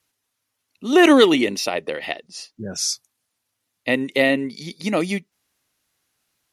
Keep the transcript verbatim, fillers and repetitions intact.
literally inside their heads. Yes. And, and, you know, you,